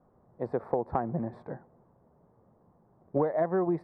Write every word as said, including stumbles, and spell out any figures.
is a full-time minister. Wherever we